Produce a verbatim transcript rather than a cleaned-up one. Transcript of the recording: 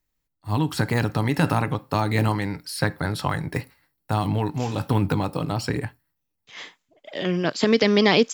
Haluatko sä kertoa, mitä tarkoittaa genomin sekvensointi? Tämä on mulle tuntematon asia. No, se, miten minä itse